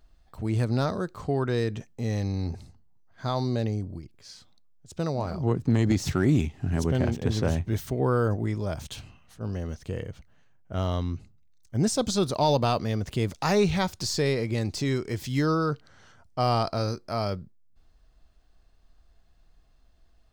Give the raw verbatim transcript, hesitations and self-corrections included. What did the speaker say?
We have not recorded in how many weeks? It's been a while. Maybe three, I it's would been, have to say. Before we left for Mammoth Cave. Um, and this episode's all about Mammoth Cave. I have to say again, too, if you're uh, a, a